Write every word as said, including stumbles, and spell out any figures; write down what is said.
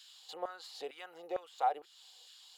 منٛز سِرین ہٕنٛدیو ساروِی